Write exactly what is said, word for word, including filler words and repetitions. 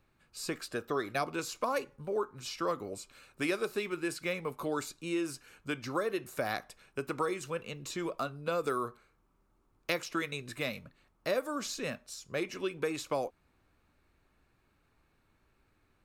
six to three. Now, despite Morton's struggles, the other theme of this game, of course, is the dreaded fact that the Braves went into another extra innings game. Ever since Major League Baseball